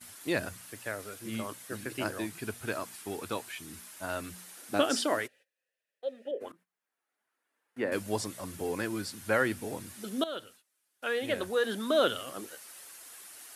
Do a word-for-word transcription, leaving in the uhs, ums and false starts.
Yeah. For cows, you, you can't. You're a fifteen-year-old. You could have put it up for adoption. Um, but I'm sorry. Unborn? Yeah, it wasn't unborn. It was very born. It was murdered. I mean, again, yeah. the word is murder. I mean,